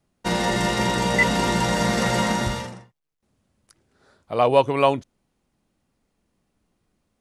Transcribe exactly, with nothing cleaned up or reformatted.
Hello, welcome along.